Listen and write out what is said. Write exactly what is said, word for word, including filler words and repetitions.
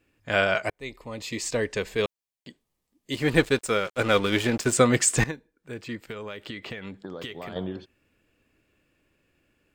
Uh, I think once you start to feel, even if it's a an illusion to some extent, that you feel like you can You're like get. Con-